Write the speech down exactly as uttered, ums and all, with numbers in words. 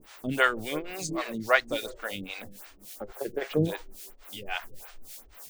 Under wounds on the right side of the screen. Yeah.